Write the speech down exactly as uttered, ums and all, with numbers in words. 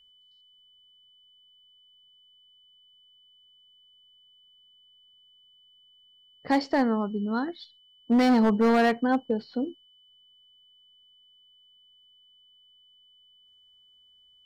Kaç tane hobin var? Ne hobi olarak ne yapıyorsun?